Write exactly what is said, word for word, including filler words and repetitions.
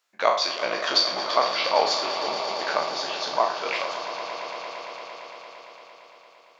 Gab sich eine christdemokratische Ausrichtung und bekannte sich zur Marktwirtschaft.